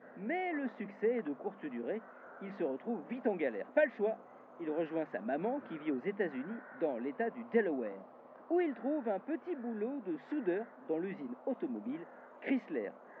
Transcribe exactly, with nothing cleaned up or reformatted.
Mais le succès est de courte durée, il se retrouve vite en galère. Pas le choix, il rejoint sa maman qui vit aux États-Unis dans l'état du Delaware, où il trouve un petit boulot de soudeur dans l'usine automobile Chrysler.